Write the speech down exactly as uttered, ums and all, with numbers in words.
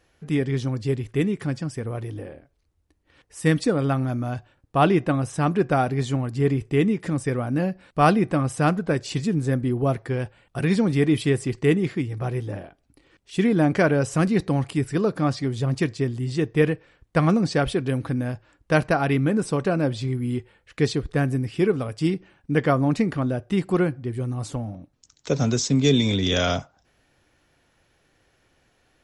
di region jeri teni kanchang serwari le. Semchil langama Bali tang Samrita region jeri teni kang serwana Bali tang Samrita chirjin zambi warka region jeri shesi teni khi yimbari le. Sri Lanka ra sanji tongki zila kanshib janchir je lije ter tanglang shabshir remkana tarta ari Minnesota na bjiwi shkashib tanzin hirib lagji naka longchin kan la tikur devyo nason. Tatanda simge lingli ya